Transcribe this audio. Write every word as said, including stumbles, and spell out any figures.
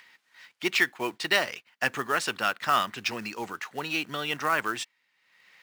Get your quote today at Progressive dot com to join the over twenty-eight million drivers